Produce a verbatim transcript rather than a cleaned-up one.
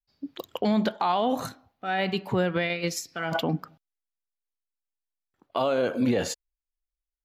und auch bei der Core-Base-Beratung. Uh, yes.